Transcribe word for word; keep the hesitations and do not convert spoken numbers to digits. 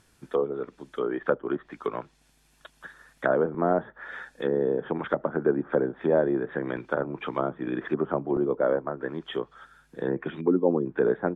desde el punto de vista turístico, ¿no? Cada vez más eh, somos capaces de diferenciar y de segmentar mucho más y dirigirnos a un público cada vez más de nicho, eh, que es un público muy interesante.